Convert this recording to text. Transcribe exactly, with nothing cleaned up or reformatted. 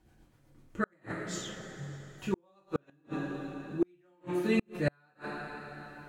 Perhaps too often we don't think that